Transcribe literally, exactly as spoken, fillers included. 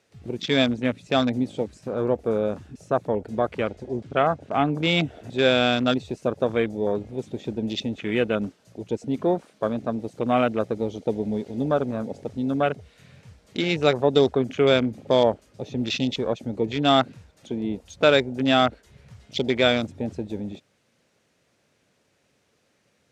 Wróciłem z nieoficjalnych mistrzostw Europy Suffolk Backyard Ultra w Anglii, gdzie na liście startowej było dwieście siedemdziesiąt jeden uczestników. Pamiętam doskonale, dlatego że to był mój numer, miałem ostatni numer. I zawody ukończyłem po osiemdziesięciu ośmiu godzinach, czyli czterech dniach, przebiegając pięćset dziewięćdziesiąt.